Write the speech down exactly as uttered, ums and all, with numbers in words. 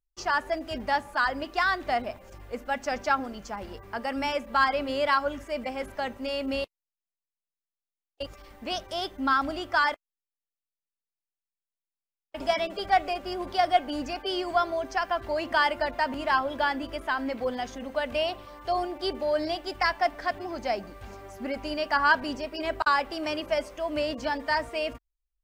शासन के दस साल में क्या अंतर है, इस पर चर्चा होनी चाहिए। अगर मैं इस बारे में राहुल से बहस करने में वे एक मामूली कार्य गारंटी कर देती हूं कि अगर बीजेपी युवा मोर्चा का कोई कार्यकर्ता भी राहुल गांधी के सामने बोलना शुरू कर दे तो उनकी बोलने की ताकत खत्म हो जाएगी। स्मृति ने कहा, बीजेपी ने पार्टी मैनिफेस्टो में जनता से